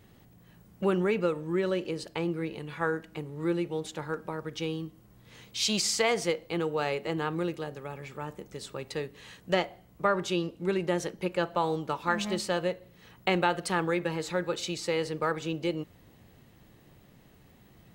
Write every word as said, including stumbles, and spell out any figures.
When Reba really is angry and hurt and really wants to hurt Barbara Jean, she says it in a way, and I'm really glad the writers write it this way too, that Barbara Jean really doesn't pick up on the harshness mm-hmm. of it, and by the time Reba has heard what she says and Barbara Jean didn't,